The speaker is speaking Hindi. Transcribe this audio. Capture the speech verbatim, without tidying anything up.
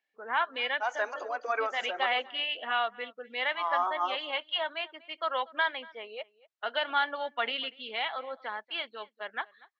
हाँ, मेरा भी हाँ, सहमत कंसर्न हूँ मैं कुछ तुम्हारी इसी बात से तरीका सहमत है हूँ। कि हाँ, बिल्कुल, मेरा भी हाँ, कंसर्न हाँ। यही है कि हमें किसी को रोकना नहीं चाहिए। अगर मान लो वो पढ़ी-लिखी है और वो चाहती है जॉब करना,